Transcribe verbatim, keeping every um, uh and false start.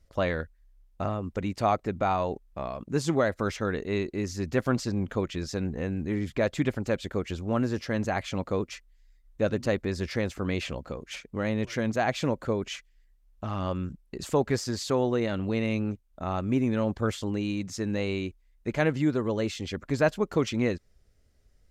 player. Um, but he talked about, um, this is where I first heard it, is the difference in coaches. And, and you've got two different types of coaches. One is a transactional coach. The other type is a transformational coach, right? And a transactional coach um, is focuses solely on winning, uh, meeting their own personal needs, and they, they kind of view the relationship, because that's what coaching is.